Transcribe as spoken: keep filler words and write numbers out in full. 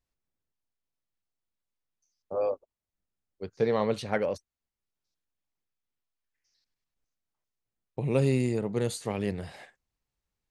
اه، والتاني ما عملش حاجه اصلا. والله ربنا يستر علينا.